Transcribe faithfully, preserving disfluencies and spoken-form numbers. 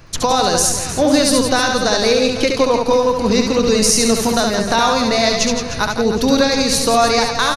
escolas, um resultado da lei que colocou no currículo do ensino fundamental e médio a cultura e história